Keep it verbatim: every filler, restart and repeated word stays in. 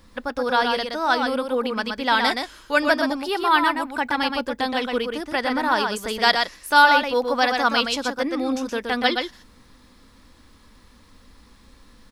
இருபத்தோராயிரத்து ஐநூறு கோடி மதிப்பிலான ஒன்பது முக்கியமான உட்கட்டமைப்பு திட்டங்கள் குறித்து பிரதமர் ஆய்வு செய்தார். சாலை போக்குவரத்து அமைச்சகத்தின் மூன்று திட்டங்கள்